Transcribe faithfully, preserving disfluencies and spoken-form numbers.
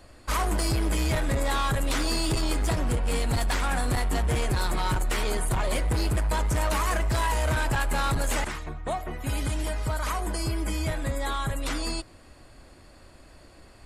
Indian army जंग के मैदान में कदे ना हारते साले पीठ पीछे वार कायरा का काम से फीलिंग प्राउड इंडियन आर्मी।